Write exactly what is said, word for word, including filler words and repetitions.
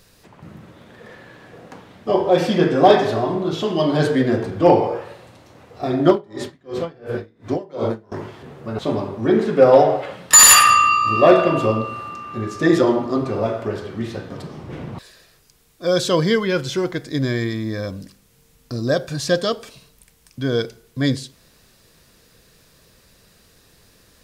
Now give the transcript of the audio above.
Oh, I see that the light is on. Someone has been at the door. I know this because I have a doorbell in my room. When someone rings the bell, the light comes on and it stays on until I press the reset button. Uh, so here we have the circuit in a, um, a lab setup. The main